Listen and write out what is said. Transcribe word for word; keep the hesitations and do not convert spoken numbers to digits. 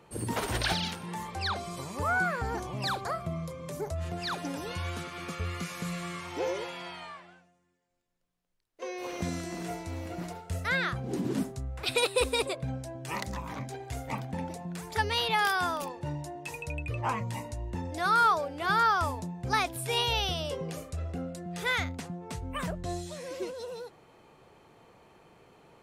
Tomato! No, no! Let's sing! Huh!